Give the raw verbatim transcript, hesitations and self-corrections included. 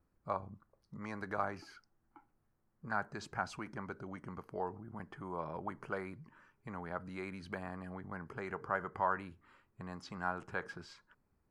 uh, me and the guys, not this past weekend, but the weekend before, we went to, uh, we played, you know, we have the eighties band, and we went and played a private party in Ensenada, Texas.